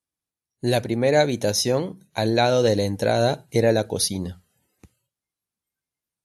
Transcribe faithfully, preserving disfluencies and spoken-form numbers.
La primera habitación, al lado de la entrada, era la cocina.